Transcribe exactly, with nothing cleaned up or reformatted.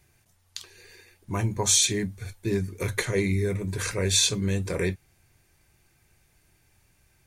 Mae'n bosib bydd y ceir yn dechrau symud ar eu